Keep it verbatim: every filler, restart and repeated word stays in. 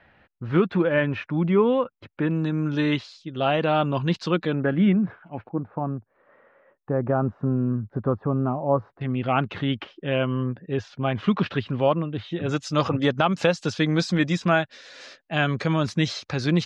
virtuellen Studio. Ich bin nämlich leider noch nicht zurück in Berlin aufgrund von der ganzen Situation in Nahost, dem Iran-Krieg, ähm, ist mein Flug gestrichen worden und ich äh, sitze noch in Vietnam fest. Deswegen müssen wir diesmal, ähm, können wir uns nicht persönlich